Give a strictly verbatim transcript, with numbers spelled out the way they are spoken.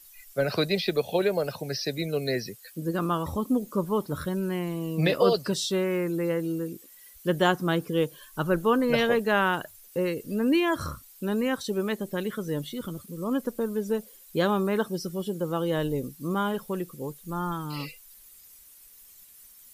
ואנחנו יודעים שבכל יום אנחנו מסבים לו נזק. זה גם מערכות מורכבות, לכן מאוד, מאוד קשה ל- לדעת מה יקרה. אבל בוא נהיה נכון. רגע, נניח, נניח שבאמת התהליך הזה ימשיך, אנחנו לא נטפל בזה, ים המלח בסופו של דבר ייעלם. מה יכול לקרות? מה...